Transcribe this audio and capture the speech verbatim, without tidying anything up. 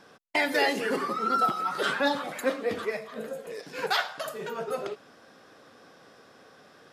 Em ra nhiều.